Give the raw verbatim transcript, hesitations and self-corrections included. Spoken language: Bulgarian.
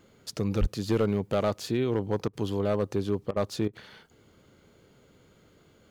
стандартизирани операции. Робота позволява тези операции